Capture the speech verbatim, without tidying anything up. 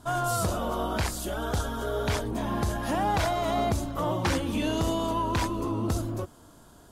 So strong, hey, only you.